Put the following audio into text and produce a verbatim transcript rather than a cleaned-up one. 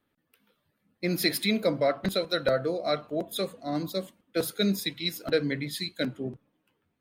In sixteen compartments of the Dado are coats of arms of Tuscan cities under Medici control.